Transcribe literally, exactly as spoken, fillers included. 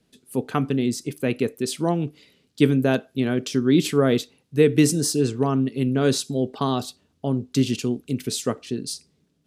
for companies if they get this wrong, given that, you know, to reiterate, their businesses run in no small part on digital infrastructures.